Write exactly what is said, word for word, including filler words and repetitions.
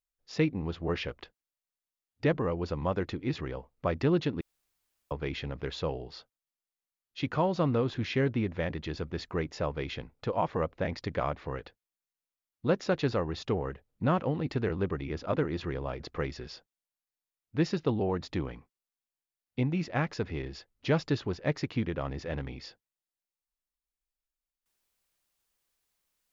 Satan was worshipped. Deborah was a mother to Israel by diligently salvation of their souls. She calls on those who shared the advantages of this great salvation to offer up thanks to God for it. Let such as are restored, not only to their liberty as other Israelites praises. This is the Lord's doing. In these acts of his, justice was executed on his enemies.